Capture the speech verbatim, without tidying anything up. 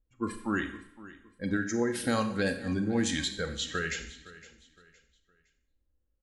were free, and their joy found vent in the noisiest demonstrations.